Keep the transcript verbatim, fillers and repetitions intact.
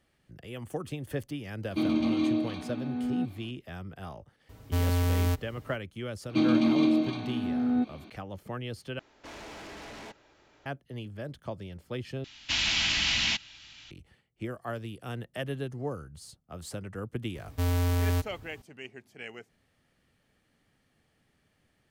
A M fourteen fifty and F M one oh two point seven K V M L. Yesterday, Democratic U S Senator Alex Padilla of California stood up at an event called the Inflation. Here are the unedited words of Senator Padilla. It's so great to be here today with